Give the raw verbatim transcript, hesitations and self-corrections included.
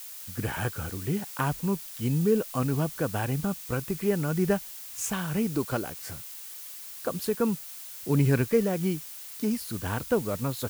ग्राहकहरूले आफ्नो किनमेल अनुभवका बारेमा प्रतिक्रिया नदिँदा साह्रै दुःख लाग्छ। कमसेकम उनीहरूकै लागि केही सुधार त गर्न सक्छु।